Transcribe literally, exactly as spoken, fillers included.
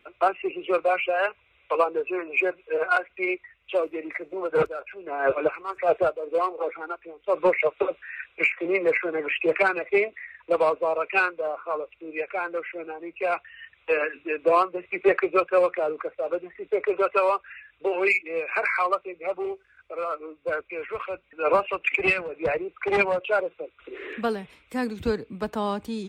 باسی زۆر باشە بەڵام لەژێر لەژێر ئاستی چاودێریکردن بە دەرگاچوونە لە هەمان کاتا بەردەوام ڕۆژانە پێنج سەد بۆ شەش سەد پشکنین لە شوێنە گشتیەکانەکەین لە بازاڕەکان لە خاڵە سووریەکان لەو شوێنانی کە دەوام دەستی پێکردوێتەوە کار و کەسابە دەستی پێکردوێتەوە بۆ ئەوی هەر حاڵەتێک هەبوو پێشوخت ڕەسەت بکرێ و دیاری بکرێەوە چارەسەر بکرێ. بەڵێ کاک دکتۆر بەتەواتی